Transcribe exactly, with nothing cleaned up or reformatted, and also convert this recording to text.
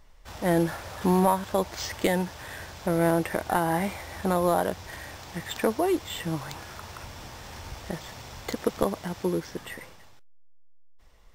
and mottled skin around her eye and a lot of extra white showing. That's typical Appaloosa tree.